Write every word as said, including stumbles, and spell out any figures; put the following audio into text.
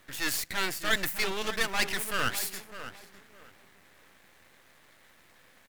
which is kind of starting to feel a little bit like your first.